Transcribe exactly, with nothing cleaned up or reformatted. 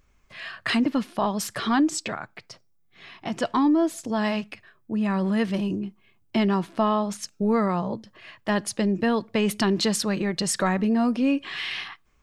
kind of a false construct. It's almost like we are living in a false world that's been built based on just what you're describing, Ogi.